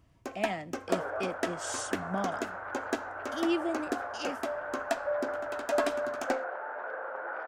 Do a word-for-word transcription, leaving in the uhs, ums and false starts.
And if it is small, even if